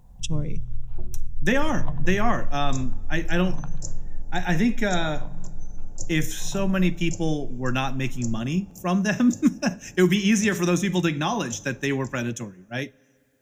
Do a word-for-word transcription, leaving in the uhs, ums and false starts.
Tory. They are. They are. Um, I, I don't. I, I think uh, if so many people were not making money from them, it would be easier for those people to acknowledge that they were predatory, right?